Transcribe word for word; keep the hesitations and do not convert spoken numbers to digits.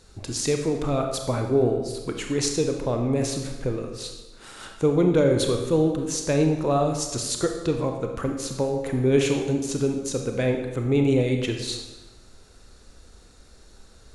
into several parts by walls which rested upon massive pillars. The windows were filled with stained glass descriptive of the principal commercial incidents of the bank for many ages.